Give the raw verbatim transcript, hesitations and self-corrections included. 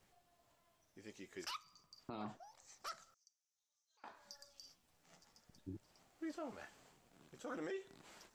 You think you could? Huh? What are you talking about? You talking to me?